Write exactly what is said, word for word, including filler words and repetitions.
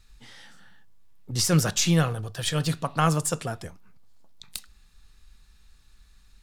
Když jsem začínal, nebo to je všechno těch patnáct dvacet let, jo.